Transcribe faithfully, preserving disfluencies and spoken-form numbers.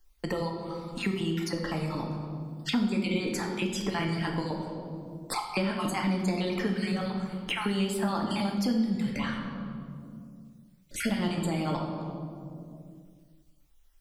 또 육이 부족하여 형제들을 접대치도 아니하고 접대하고자 하는 자를 금하여 교회에서 내어 쫓는도다. 사랑하는 자여,